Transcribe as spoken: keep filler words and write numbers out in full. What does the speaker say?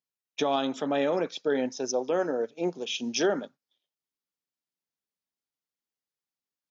drawing from my own experience as a learner of English and German.